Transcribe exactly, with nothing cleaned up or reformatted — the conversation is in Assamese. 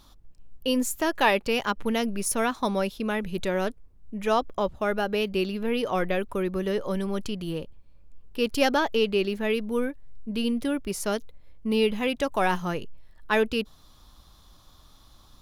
ইনষ্টাকাৰ্টে আপোনাক বিচৰা সময়সীমাৰ ভিতৰত ড্ৰপ অফৰ বাবে ডেলিভাৰী অৰ্ডাৰ কৰিবলৈ অনুমতি দিয়ে; কেতিয়াবা এই ডেলিভাৰীবোৰ দিনটোৰ পিছত নিৰ্ধাৰিত কৰা হয় আৰু তেতিয়া